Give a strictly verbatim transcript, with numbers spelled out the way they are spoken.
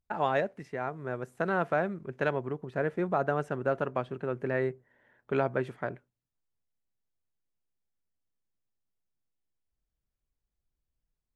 لا ما عيطتش يا عم، بس انا فاهم قلت لها مبروك ومش عارف ايه، وبعدها مثلا بدأت اربع شهور كده قلت لها ايه، كل واحد بقى يشوف حاله.